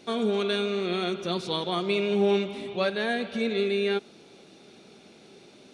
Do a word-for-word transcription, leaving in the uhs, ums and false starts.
الله لانتصر منهم ولكن لي